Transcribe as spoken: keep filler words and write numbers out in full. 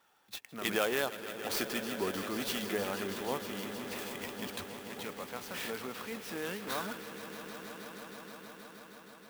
Non, et derrière, on s'était dit, bon, Djokovic, il gagnera jamais le tournoi, puis il, il, il, tu vas pas faire ça, tu vas jouer Fritz, Eric, vraiment?